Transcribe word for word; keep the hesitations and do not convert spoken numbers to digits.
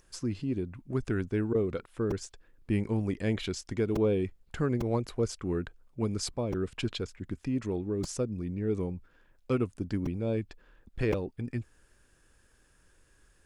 heated, whither they rode at first, being only anxious to get away, turning once westward, when the spire of Chichester Cathedral rose suddenly near them, out of the dewy night, pale and in